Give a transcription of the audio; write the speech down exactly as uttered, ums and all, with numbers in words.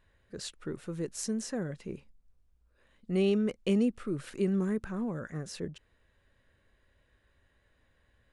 proof of its sincerity. Name any proof in my power, answered